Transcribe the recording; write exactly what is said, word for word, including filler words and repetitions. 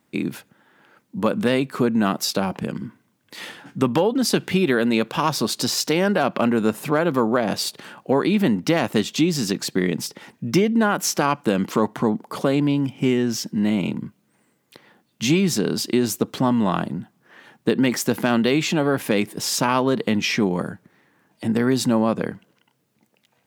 but they could not stop him. The boldness of Peter and the apostles to stand up under the threat of arrest or even death, as Jesus experienced, did not stop them from proclaiming his name. Jesus is the plumb line that makes the foundation of our faith solid and sure, and there is no other.